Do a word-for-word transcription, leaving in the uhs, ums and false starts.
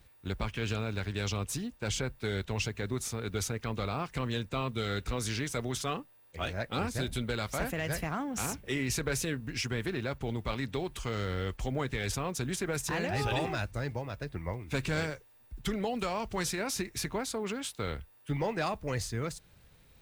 le Parc régional de la Rivière-Gentil. Tu achètes euh, ton chèque cadeau de, de cinquante dollars. Quand vient le temps de transiger, ça vaut cent. Exact, hein? Exact. C'est une belle affaire. Ça fait la différence. Hein? Et Sébastien Jubinville est là pour nous parler d'autres euh, promos intéressantes. Salut Sébastien. Hey, bon matin, bon matin tout le monde. Fait que ouais. tout le monde dehors point c a, c'est, c'est quoi ça au juste? tout le monde dehors point c a